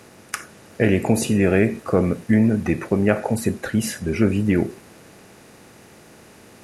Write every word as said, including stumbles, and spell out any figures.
Elle est considérée comme une des premières conceptrices de jeux vidéo.